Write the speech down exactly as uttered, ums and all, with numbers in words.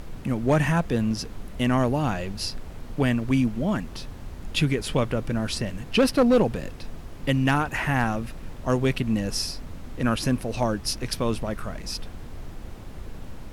you know, what happens in our lives when we want to get swept up in our sin just a little bit and not have our wickedness in our sinful hearts exposed by Christ.